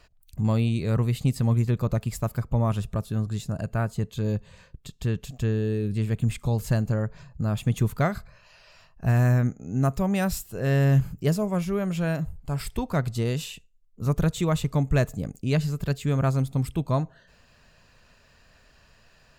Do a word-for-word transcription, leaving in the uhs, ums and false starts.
moi rówieśnicy mogli tylko o takich stawkach pomarzyć, pracując gdzieś na etacie, czy, czy, czy, czy, czy gdzieś w jakimś call center na śmieciówkach. Natomiast ja zauważyłem, że ta sztuka gdzieś zatraciła się kompletnie i ja się zatraciłem razem z tą sztuką.